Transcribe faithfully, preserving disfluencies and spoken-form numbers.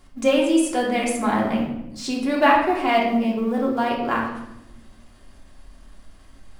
Daisy stood there smiling. She threw back her head and gave a little light laugh.